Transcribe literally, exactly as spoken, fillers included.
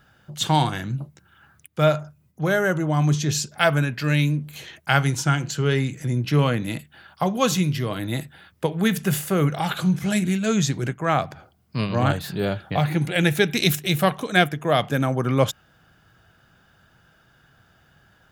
time, but where everyone was just having a drink, having something to eat and enjoying it, I was enjoying it, but with the food, I completely lose it with the grub, mm, right? Nice. Yeah, yeah. I can, and if, it, if if I couldn't have the grub, then I would have lost